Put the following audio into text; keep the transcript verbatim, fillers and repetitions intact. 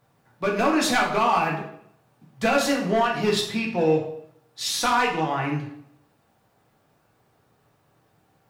But notice how God doesn't want his people sidelined